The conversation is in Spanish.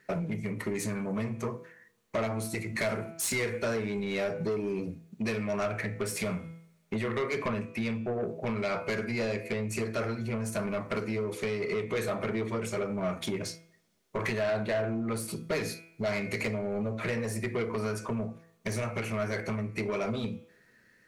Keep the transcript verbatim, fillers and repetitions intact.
la definición que hubiese en el momento, para justificar cierta divinidad del, del monarca en cuestión. Y yo creo que con el tiempo, con la pérdida de fe en ciertas religiones, también han perdido fe, eh, pues han perdido fuerza las monarquías, porque ya, ya los, pues, la gente que no, no cree en ese tipo de cosas es como, es una persona exactamente igual a mí.